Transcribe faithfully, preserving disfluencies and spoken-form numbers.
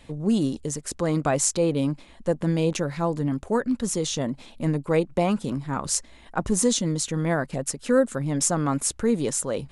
We is explained by stating that the Major held an important position in the great banking house, a position Mister Merrick had secured for him some months previously.